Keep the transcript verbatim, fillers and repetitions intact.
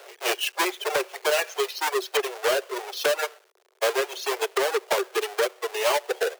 it squeezed too much. You can actually see this getting wet in the center, and then you see the donor part getting wet from the alcohol.